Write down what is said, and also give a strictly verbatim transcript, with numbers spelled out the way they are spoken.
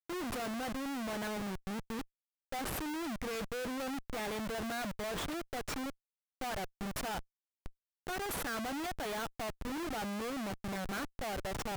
जन्मदिन मनाउने मिति पश्चिमी ग्रेगोरियन क्यालेन्डरमा वर्षौंपछि फरक हुन्छ, तर सामान्यतया अप्रिल वा मे महिनामा पर्दछ।